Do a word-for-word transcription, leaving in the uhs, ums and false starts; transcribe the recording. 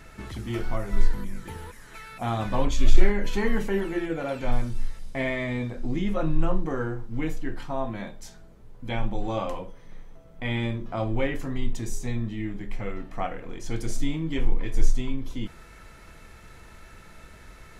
to be a part of this community. Um, but I want you to share, share your favorite video that I've done and leave a number with your comment down below and a way for me to send you the code privately. So it's a Steam giveaway, it's a Steam key.